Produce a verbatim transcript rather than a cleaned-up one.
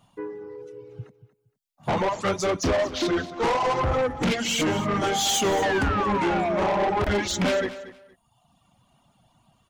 All my friends are toxic, are ambitionless, so rude and always negative.